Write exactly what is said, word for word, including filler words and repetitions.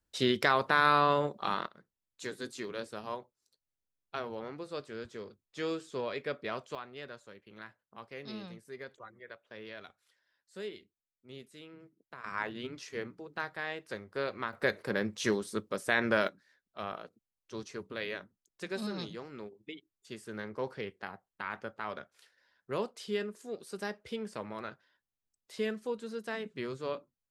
提高到啊九十九的时候，呃，我们不说九十九，就说一个比较专业的水平啦。OK，、嗯、你已经是一个专业的 player 了，所以你已经打赢全部大概整个 market 可能九十 percent 的呃足球 player， 这个是你用努力、嗯、其实能够可以达达得到的。然后天赋是在拼什么呢？天赋就是在比如说